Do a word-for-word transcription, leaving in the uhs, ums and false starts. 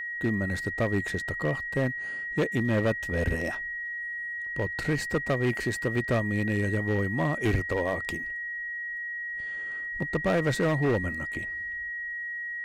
kymmenestä taviksesta kahteen ja imevät vereä. Potrista taviksista vitamiineja ja voimaa irtoaakin. Mutta päivä se on huomennakin.